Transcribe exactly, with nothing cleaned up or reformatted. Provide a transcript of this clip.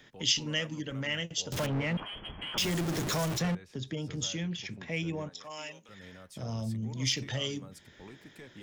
It should enable you to manage the financial associated with the content that's being consumed. It should pay you on time. Um, you should pay